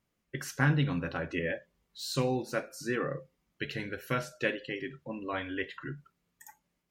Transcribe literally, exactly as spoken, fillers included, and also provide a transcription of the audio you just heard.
Expanding on that idea, Souls at Zero became the first dedicated online lit group.